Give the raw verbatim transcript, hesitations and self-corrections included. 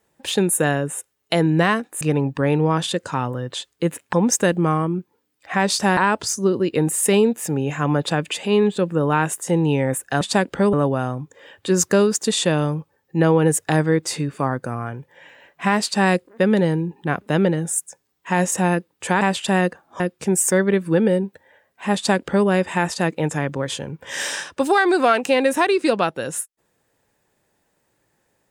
caption says, and that's getting brainwashed at college. It's Homestead Mom. Hashtag absolutely insane to me how much I've changed over the last ten years. Hashtag pro LOL. Just goes to show no one is ever too far gone. Hashtag feminine, not feminist. Hashtag tra- hashtag conservative women. Hashtag pro-life. Hashtag anti-abortion. Before I move on, Candace, how do you feel about this?